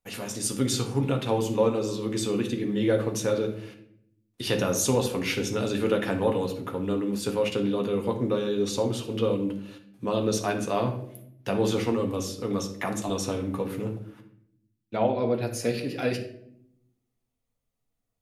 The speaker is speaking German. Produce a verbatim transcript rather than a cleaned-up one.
ich weiß nicht, so wirklich so hunderttausend Leute, also so wirklich so richtige Megakonzerte. Ich hätte da sowas von Schiss, ne? Also ich würde da kein Wort rausbekommen. Ne? Du musst dir vorstellen, die Leute rocken da ja ihre Songs runter und machen das eins A. Da muss ja schon irgendwas, irgendwas ganz anderes sein im Kopf, ne? Ich glaube aber tatsächlich, also ich